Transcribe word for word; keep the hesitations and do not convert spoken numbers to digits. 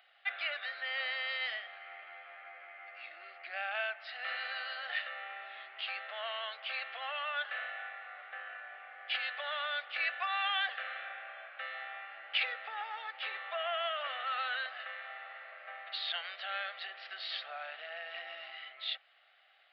Giving it, you've got to keep on, keep on, keep on, keep on, keep on, keep on. Sometimes it's the slightest